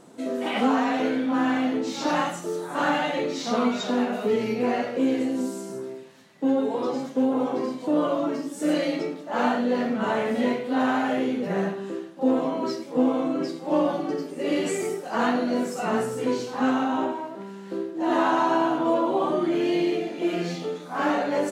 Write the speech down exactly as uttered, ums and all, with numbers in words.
Weil mein Schatz ein Schornsteinfeger ist. Bunt, bunt, bunt sind alle meine Kleider. Bunt, bunt, bunt ist alles, was ich hab.